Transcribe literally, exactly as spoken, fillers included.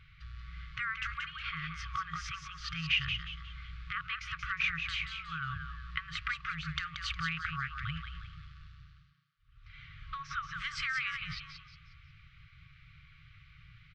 There are twenty heads on a single station. That makes the pressure too low, and the sprinklers don't spray correctly. Also, this area is